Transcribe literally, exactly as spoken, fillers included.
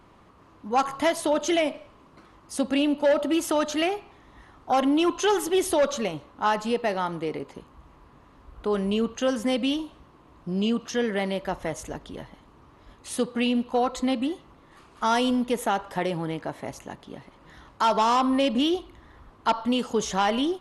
वक्त है सोच लें, सुप्रीम कोर्ट भी सोच ले और न्यूट्रल्स भी सोच लें। आज ये पैगाम दे रहे थे तो न्यूट्रल्स ने भी न्यूट्रल रहने का फैसला किया है, सुप्रीम कोर्ट ने भी आइन के साथ खड़े होने का फैसला किया है, आवाम ने भी अपनी खुशहाली